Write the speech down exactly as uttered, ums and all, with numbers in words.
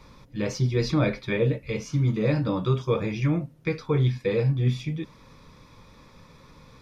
La situation actuelle est similaire dans d'autres régions pétrolifères du sud.